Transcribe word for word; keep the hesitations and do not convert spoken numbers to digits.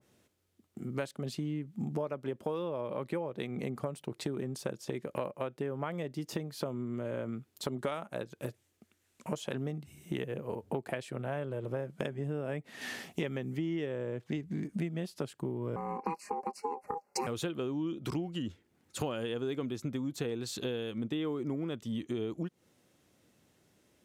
hvad skal man sige, hvor der bliver prøvet og, og gjort en, en konstruktiv indsats, ikke? Og, og det er jo mange af de ting, som, øh, som gør, at, at også almindelige øh, occasional, eller hvad, hvad vi hedder, ikke? Jamen, vi, øh, vi, vi, vi mister sgu... Øh. Jeg har jo selv været ude, drugi, tror jeg, jeg ved ikke, om det er sådan, det udtales, øh, men det er jo nogle af de... Øh,